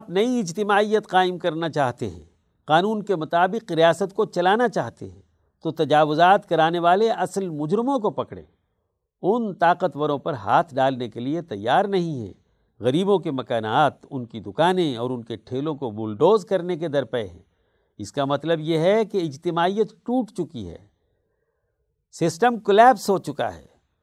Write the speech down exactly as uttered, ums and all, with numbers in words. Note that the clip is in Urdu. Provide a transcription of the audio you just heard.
نئی اجتماعیت قائم کرنا چاہتے ہیں، قانون کے مطابق ریاست کو چلانا چاہتے ہیں، تو تجاوزات کرانے والے اصل مجرموں کو پکڑیں، ان طاقتوروں پر ہاتھ ڈالنے کے لیے تیار نہیں ہیں۔ غریبوں کے مکانات، ان کی دکانیں اور ان کے ٹھیلوں کو بلڈوز کرنے کے درپے ہیں۔ اس کا مطلب یہ ہے کہ اجتماعیت ٹوٹ چکی ہے، سسٹم کولیپس ہو چکا ہے۔